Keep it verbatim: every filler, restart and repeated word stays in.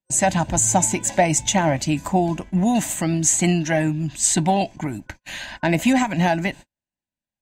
set up a Sussex-based charity called Wolfram Syndrome Support Group. And if you haven't heard of it,